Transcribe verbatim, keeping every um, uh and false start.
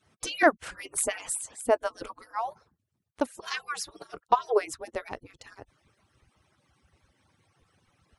"Dear Princess," said the little girl, "the flowers will not always wither at your touch."